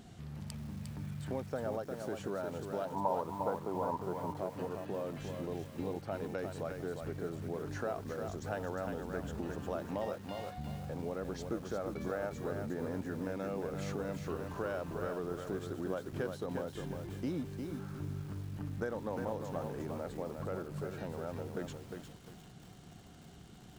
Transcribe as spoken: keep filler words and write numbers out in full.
It's one thing I like to fish around is black mullet, especially when I'm fishing topwater plugs, little little tiny baits like this, because what a trout does is hang around those big schools of black mullet, and whatever spooks out of the grass, whether it be an injured minnow, a shrimp, or a crab, whatever those fish that we like to catch so much eat, they don't know a mullet's not going to eat them. That's why the predator fish hang around those big schools.